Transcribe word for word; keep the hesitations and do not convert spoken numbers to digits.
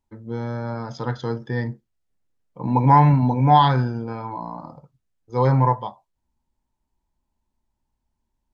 طب آه، أسألك سؤال تاني. مجموعة مجموعة ال- زوايا مربع.